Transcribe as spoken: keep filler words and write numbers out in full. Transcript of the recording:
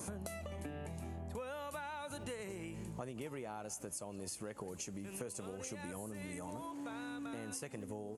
twelve hours a day. I think every artist that's on this record should be, first of all, should be honoured and be honoured, and second of all,